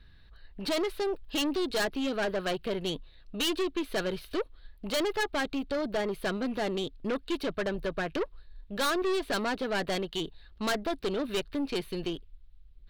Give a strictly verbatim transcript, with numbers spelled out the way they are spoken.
జనసంఘ్ హిందూ జాతీయవాద వైఖరిని బీజేపీ సవరిస్తూ, జనతా పార్టీతో దాని సంబంధాన్ని నొక్కి చెప్పడంతో పాటు గాంధీయ సమాజవాదానికి మద్దతును వ్యక్తం చేసింది.